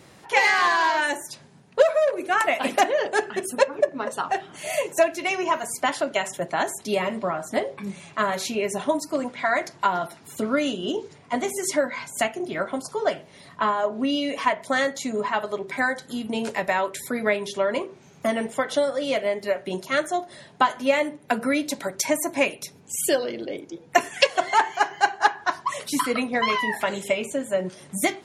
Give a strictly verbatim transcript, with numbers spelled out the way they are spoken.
Cast! Woohoo! We got it. I did. I'm so proud of myself. So today we have a special guest with us, Deanne Brosnan. Uh, she is a homeschooling parent of three, and this is her second year homeschooling. Uh, we had planned to have a little parent evening about free-range learning, and unfortunately it ended up being canceled, but Deanne agreed to participate. Silly lady. She's sitting here making funny faces and zip